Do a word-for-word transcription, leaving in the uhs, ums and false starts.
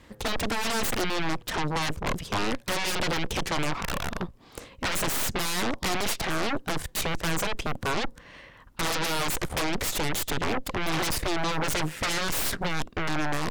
Came to the White House and moved to Louisville here. I landed in Kitron, Ohio. It was a small Amish town of two thousand people. I was a foreign exchange student, and my host family was a very sweet, minimal